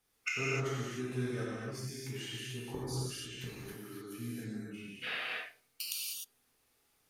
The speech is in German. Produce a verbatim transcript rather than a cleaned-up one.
studierte Germanistik, Geschichte, Kunstgeschichte und Philosophie der Menschen.